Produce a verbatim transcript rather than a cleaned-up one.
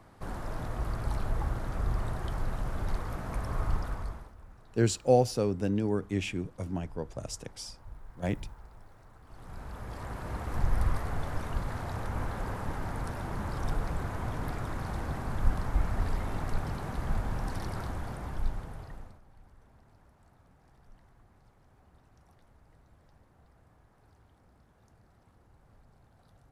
There's also the newer issue of microplastics, right?